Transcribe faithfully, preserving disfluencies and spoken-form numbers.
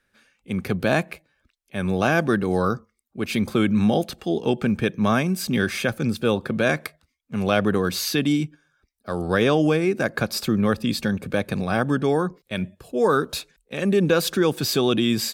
In Quebec and Labrador, which include multiple open-pit mines near Sheffensville, Quebec, and Labrador City, a railway that cuts through northeastern Quebec and Labrador, and port and industrial facilities